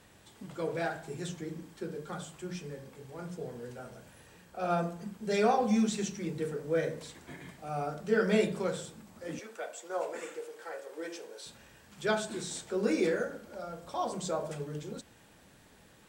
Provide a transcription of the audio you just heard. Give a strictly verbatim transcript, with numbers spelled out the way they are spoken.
go back to history, to the Constitution in, in one form or another. Um, they all use history in different ways. Uh, there are many, of course, as you perhaps know, many different kinds of originalists. Justice Scalia uh, calls himself an originalist.